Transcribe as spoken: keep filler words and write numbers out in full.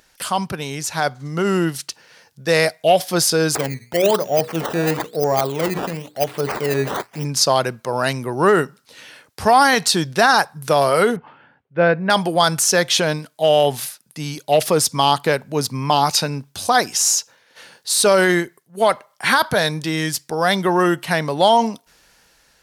companies have moved their offices and board offices or are leasing offices inside of Barangaroo. Prior to that, though, the number one section of the office market was Martin Place. So what happened is Barangaroo came along,